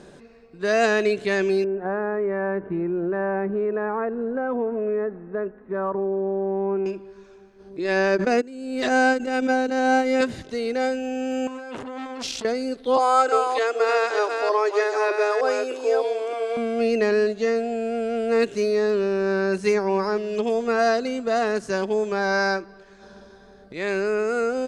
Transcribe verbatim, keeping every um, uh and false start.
ذلك من آيات الله لعلهم يذكرون يا بني آدم لا يفتننكم الشيطان كما أخرج أبويكم من الجنة ينزع عنهما لباسهما